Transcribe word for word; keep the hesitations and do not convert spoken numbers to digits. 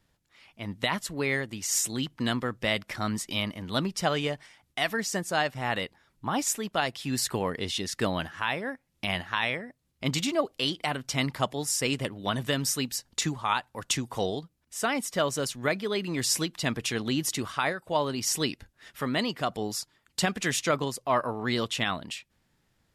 And that's where the Sleep Number bed comes in. And let me tell you, ever since I've had it, my sleep I Q score is just going higher and higher. And did you know eight out of ten couples say that one of them sleeps too hot or too cold? Science tells us regulating your sleep temperature leads to higher quality sleep. For many couples, temperature struggles are a real challenge.